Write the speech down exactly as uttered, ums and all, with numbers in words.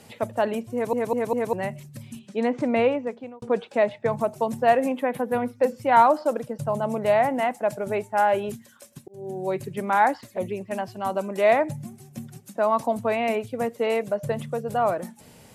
capitalista e revolucionária, né? E nesse mês, aqui no podcast Peão quatro ponto zero, a gente vai fazer um especial sobre a questão da mulher, né? Para aproveitar aí o oito de março, que é o Dia Internacional da Mulher. Então acompanha aí que vai ter bastante coisa da hora.